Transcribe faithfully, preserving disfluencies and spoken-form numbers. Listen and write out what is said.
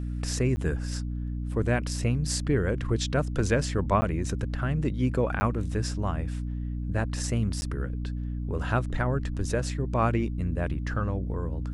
Say this, for that same Spirit which doth possess your bodies at the time that ye go out of this life, that same Spirit will have power to possess your body in that eternal world.